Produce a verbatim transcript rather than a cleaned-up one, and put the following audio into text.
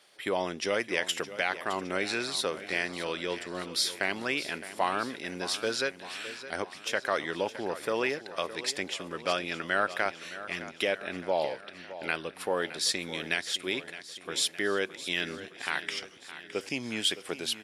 Hope you all enjoyed the extra background noises of Daniel Yildirum's family and farm in this visit. I hope you check out your local affiliate of Extinction Rebellion America and get involved. And I look forward to seeing you next week for Spirit in Action. The theme music for this